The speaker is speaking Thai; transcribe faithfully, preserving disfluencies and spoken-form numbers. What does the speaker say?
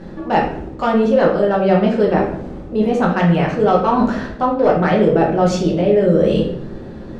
แบบกรณีที่แบบเออเรายังไม่เคยแบบมีเพศสัมพันธ์เนี่ยคือเราต้องต้องตรวจไหมหรือแบบเราฉีดได้เลย